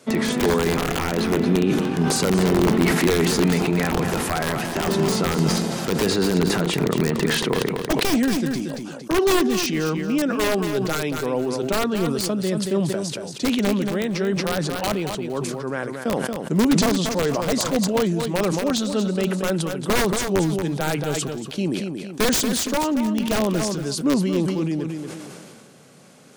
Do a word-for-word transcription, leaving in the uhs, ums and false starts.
story our eyes would meet, and suddenly we would be furiously making out with the fire of a thousand suns. But this isn't a touching romantic story. Okay, here's the deal. Earlier this year, me and Earl and the Dying Girl was the darling of the Sundance Film Festival, taking home the Grand Jury Prize and Audience Award for Dramatic Film. The movie tells the story of a high school boy whose mother forces him to make friends with a girl at school who's been diagnosed with leukemia. There's some strong, unique elements to this movie, including the